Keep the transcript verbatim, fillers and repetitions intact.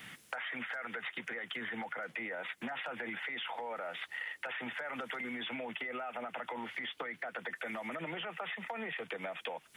τα συμφέροντα της Κυπριακής Δημοκρατίας, μιας αδελφής χώρας, τα συμφέροντα του ελληνισμού και η Ελλάδα να παρακολουθεί στοικά τα τεκτενόμενα, νομίζω ότι θα συμφωνήσετε με αυτό.